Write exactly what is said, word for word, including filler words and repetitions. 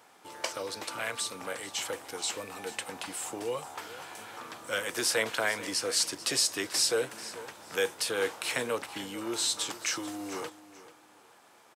thousand times, and my H factor is one hundred twenty-four. Uh, at the same time, these are statistics uh, that uh, cannot be used to